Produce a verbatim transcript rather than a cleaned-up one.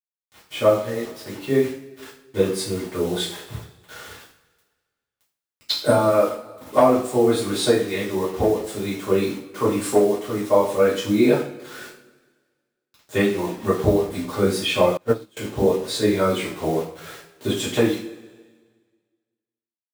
Show here, thank you. That's endorsed. Uh, item four is the receipt of the annual report for the twenty twenty-four twenty-five financial year. The annual report includes the Shire President's report, the C E O's report, the strategic